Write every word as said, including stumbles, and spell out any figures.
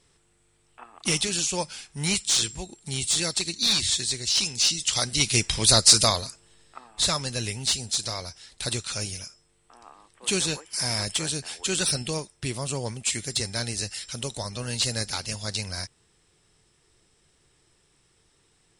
也就是说，你只不你只要这个意识、这个信息传递给菩萨知道了，上面的灵性知道了，它就可以了。就是哎、呃，就是就是很多，比方说我们举个简单例子，很多广东人现在打电话进来，